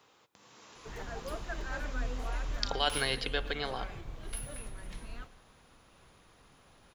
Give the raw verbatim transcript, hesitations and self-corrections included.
Ладно, я тебя поняла.